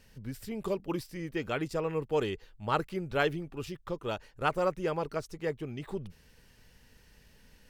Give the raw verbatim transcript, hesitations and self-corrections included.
বিশৃঙ্খল পরিস্থিতিতে গাড়ি চালানোর পরে মার্কিন ড্রাইভিং প্রশিক্ষকরা রাতারাতি আমার কাছ থেকে একজন নিখুঁত